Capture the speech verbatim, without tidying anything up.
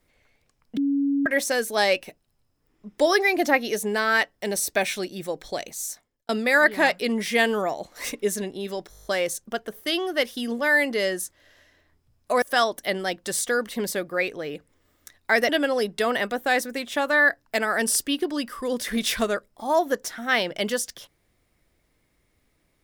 says, like, Bowling Green, Kentucky is not an especially evil place. America yeah. in general isn't an evil place. But the thing that he learned is, or felt and, like, disturbed him so greatly, are that fundamentally don't empathize with each other and are unspeakably cruel to each other all the time and just